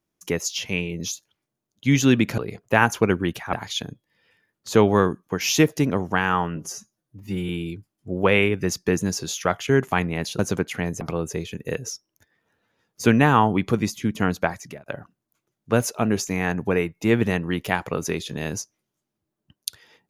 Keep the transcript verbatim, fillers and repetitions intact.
gets changed, usually because that's what a recap action. So we're we're shifting around the way this business is structured financially as of a transactionalization is. So now we put these two terms back together. Let's understand what a dividend recapitalization is.